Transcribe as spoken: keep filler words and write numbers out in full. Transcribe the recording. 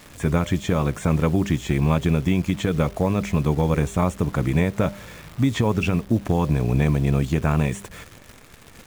se Dačića, Aleksandra Vučića i Mlađana Dinkića da konačno dogovore sastav kabineta, bit će održan u podne u Nemanjinoj jedanaest.